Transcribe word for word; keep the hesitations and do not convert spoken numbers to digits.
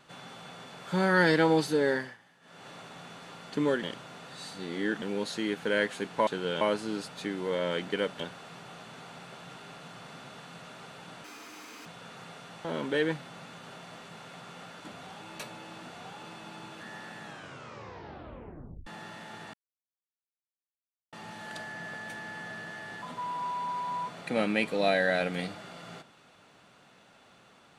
Alright, almost there. Two more days. Here, and we'll see if it actually pauses, to the pauses to uh, get up to. Come on, baby. Come on, make a liar out of me.